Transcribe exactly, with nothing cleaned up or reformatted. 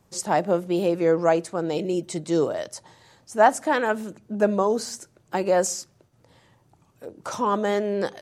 this type of behavior right when they need to do it. So that's kind of the most, I guess, common